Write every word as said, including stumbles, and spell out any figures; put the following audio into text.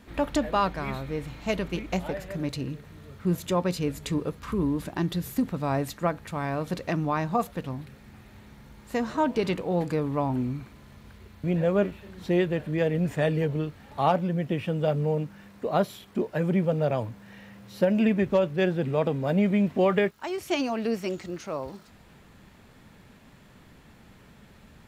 Doctor Bhargav is head of the Ethics Committee, whose job it is to approve and to supervise drug trials at M Y Hospital. So how did it all go wrong? We never say that we are infallible. Our limitations are known to us, to everyone around. Suddenly, because there is a lot of money being poured in. Are you saying you're losing control?